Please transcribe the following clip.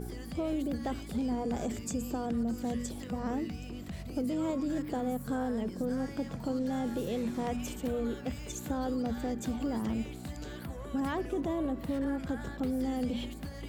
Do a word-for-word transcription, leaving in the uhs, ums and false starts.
قم بالضغط على اختصار مفاتيح العام، وبهذه الطريقة نكون قد قمنا بإنهاء تفعيل اختصار مفاتيح العام، وهكذا نكون قد قمنا